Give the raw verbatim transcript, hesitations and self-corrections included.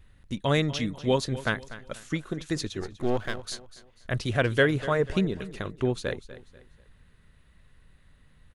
The Iron Duke was in fact a frequent visitor at Gore House, and he had a very high opinion of Count D'Orsay.